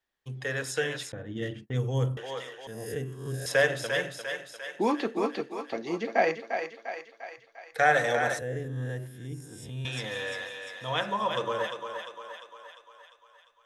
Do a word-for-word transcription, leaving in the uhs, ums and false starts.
Interessante, cara. E é de terror. É, sério também? Curto, curto, curto. Pode indicar aí. Cara, é uma série no Netflix, assim, é... não é nova agora.